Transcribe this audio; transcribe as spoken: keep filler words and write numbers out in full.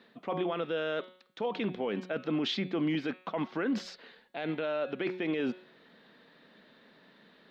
Probably one of the talking points at the Mushito Music Conference. And uh, the big thing is